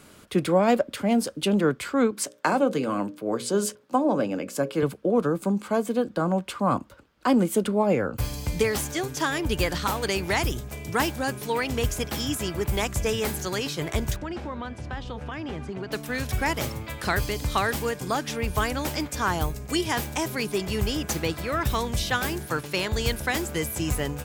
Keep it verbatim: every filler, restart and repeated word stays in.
to drive transgender troops out of the armed forces following an executive order from President Donald Trump. I'm Lisa Dwyer. There's still time to get holiday ready. Right Rug Flooring makes it easy with next day installation and twenty-four month special financing with approved credit. Carpet, hardwood, luxury vinyl, and tile. We have everything you need to make your home shine for family and friends this season.